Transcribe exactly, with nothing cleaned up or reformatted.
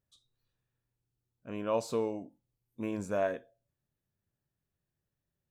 I mean, it also means that